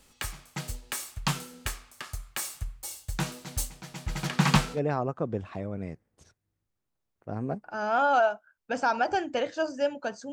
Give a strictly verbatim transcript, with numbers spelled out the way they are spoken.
حاجة ليها علاقة بالحيوانات. فاهمة؟ اه، بس عامة تاريخ شخص زي ام كلثوم